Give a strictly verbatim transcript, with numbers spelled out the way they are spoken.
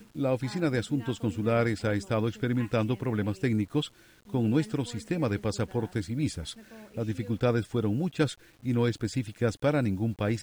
La Oficina de Asuntos Consulares ha estado experimentando problemas técnicos con nuestro sistema de pasaportes y visas. Las dificultades fueron muchas y no específicas para ningún país